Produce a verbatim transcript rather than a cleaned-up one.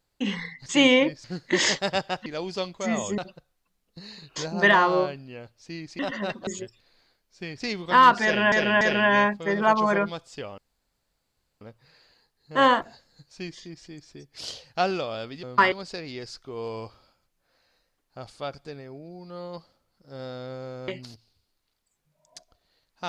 Sì, sì, Sì? sì. Sì, la uso Sì, ancora sì, oggi. La bravo. lavagna. Sì, sì, Sì. sì. Sì, sì, con Ah, il per, segno, segno, per, per il quando faccio lavoro. formazione. Eh, Ah, sì, sì, sì, sì. Allora, vediamo, vai. vediamo se riesco a fartene uno. Ehm,